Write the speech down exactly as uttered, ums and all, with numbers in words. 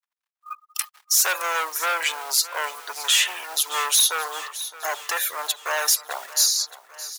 Several versions of the machines were sold at different price points.